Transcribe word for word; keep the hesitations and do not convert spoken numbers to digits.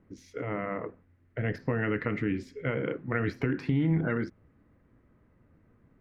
uh, and exploring other countries. Uh, when I was thirteen, I was